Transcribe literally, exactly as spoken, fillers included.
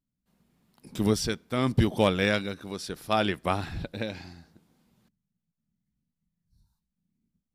que você tampe o colega, que você fale, pá. É.